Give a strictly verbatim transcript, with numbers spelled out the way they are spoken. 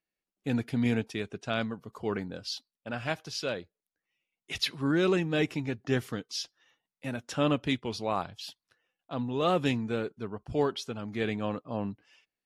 in the community at the time of recording this. And I have to say, it's really making a difference in a ton of people's lives. I'm loving the, the reports that I'm getting on, on